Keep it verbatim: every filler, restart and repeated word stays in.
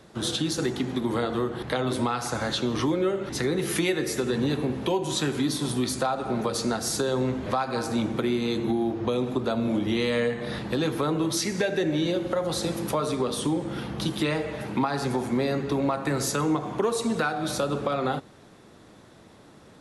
Justiça, da equipe do governador Carlos Massa Ratinho Júnior, essa grande feira de cidadania com todos os serviços do Estado, como vacinação, vagas de emprego, Banco da Mulher, elevando cidadania para você, Foz do Iguaçu, que quer mais envolvimento, uma atenção, uma proximidade do Estado do Paraná.